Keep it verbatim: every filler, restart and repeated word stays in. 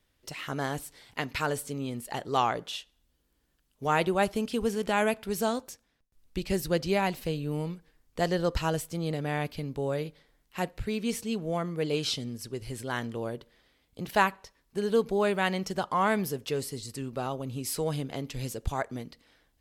to Hamas and Palestinians at large. Why do I think it was a direct result? Because Wadia al-Fayoum, that little Palestinian-American boy, had previously warm relations with his landlord. In fact, the little boy ran into the arms of Joseph Zubal when he saw him enter his apartment,